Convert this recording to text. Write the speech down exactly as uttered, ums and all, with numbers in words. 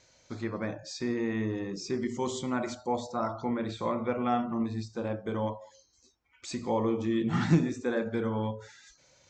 Perché vabbè, se, se vi fosse una risposta a come risolverla, non esisterebbero psicologi, non esisterebbero